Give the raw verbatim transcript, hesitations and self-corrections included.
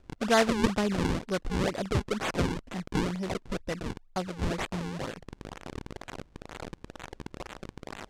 The driver would by noon report a broken stone and pulling his equipment of the voice on board.